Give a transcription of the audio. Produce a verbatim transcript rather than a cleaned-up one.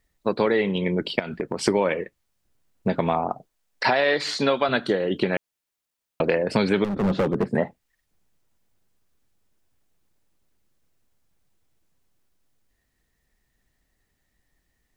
そのトレーニングの期間ってこうすごい、なんかまあ、耐え忍ばなきゃいけないので、その自分との勝負ですね。